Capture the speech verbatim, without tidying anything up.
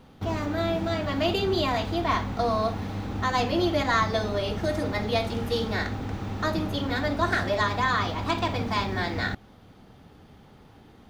แกไม่ไม่มันไม่ได้มีอะไรที่แบบเอออะไรไม่มีเวลาเลยคือถึงมันเรียนจริงๆอ่ะเอาจริงๆนะมันก็หาเวลาได้อ่ะถ้าแกเป็นแฟนมันอ่ะ